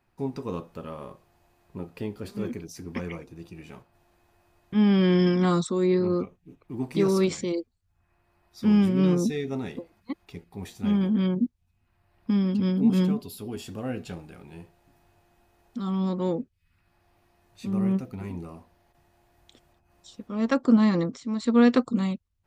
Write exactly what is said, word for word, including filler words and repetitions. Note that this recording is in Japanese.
このとかだったら、なんか喧嘩しただけですぐバイバイってできるじゃん。うん。うん、まあそういうなんか動きやすくない？容易性。うそう、柔軟んうん。性がない。結婚してうない方。んうん。うんう結婚しちゃうん。とすごい縛られちゃうんだよね。なるほど。うん。縛られたくないんだ。縛られたくないよね。私も縛られたくない